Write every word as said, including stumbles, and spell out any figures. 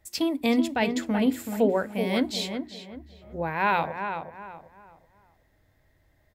sixteen inch by twenty-four inch. Wow.